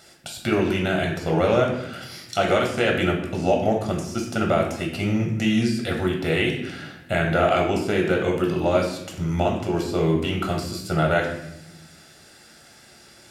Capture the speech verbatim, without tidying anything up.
spirulina and chlorella. I gotta say I've been a, a lot more consistent about taking these every day, and uh, I will say that over the last month or so, being consistent, I've actually